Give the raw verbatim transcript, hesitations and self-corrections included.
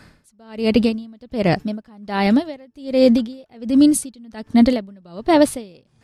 භාරයට ගැනීමට පෙර මෙම කණ්ඩායම වෙර තීරයේ දිගේ ඇවිදමින් සිටිනු දක්නට ලැබුණ බව පැවසේ.